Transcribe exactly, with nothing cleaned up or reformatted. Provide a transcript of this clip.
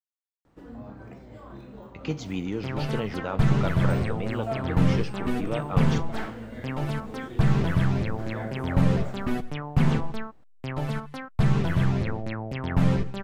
Aquests vídeos busquen ajudar a enfocar correctament la competició esportiva a l'esport.